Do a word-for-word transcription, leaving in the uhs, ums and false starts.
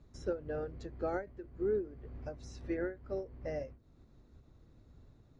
Also known to guard the brood of spherical eggs.